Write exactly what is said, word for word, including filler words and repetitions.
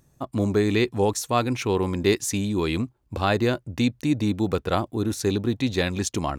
മുംബൈയിലെ വോക്സ്വാഗൺ ഷോറൂമിന്റെ സിഇഒയും ഭാര്യ ദീപ്തി ദീപു ബത്ര ഒരു സെലിബ്രിറ്റി ജേർണലിസ്റ്റുമാണ്.